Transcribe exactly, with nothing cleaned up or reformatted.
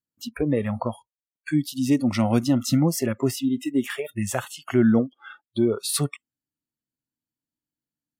petit peu, mais elle est encore peu utilisée, donc j'en redis un petit mot, c'est la possibilité d'écrire des articles longs, de sauter